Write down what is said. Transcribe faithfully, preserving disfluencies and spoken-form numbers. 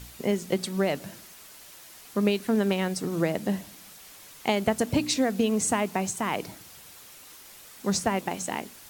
is its rib. We're made from the man's rib. And that's a picture of being side by side. We're side by side.